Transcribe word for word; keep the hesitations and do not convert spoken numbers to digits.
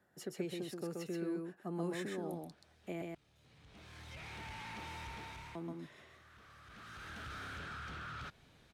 So, so patients, patients go through emotional and um,